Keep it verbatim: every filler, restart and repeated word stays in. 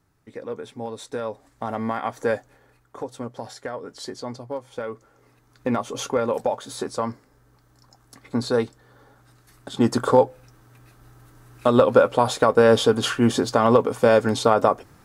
you get a little bit smaller still, and I might have to cut some of the plastic out that sits on top of. So in that sort of square little box it sits on, you can see I just need to cut a little bit of plastic out there so the screw sits down a little bit further inside that